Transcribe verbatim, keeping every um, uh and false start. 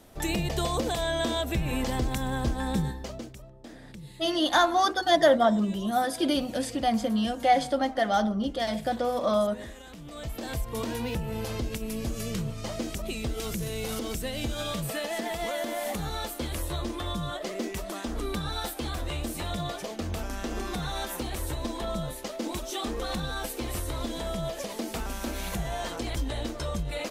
नहीं नहीं अब वो तो मैं करवा दूंगी, हाँ उसकी उसकी टेंशन नहीं है, कैश तो मैं करवा दूंगी, कैश का तो आ...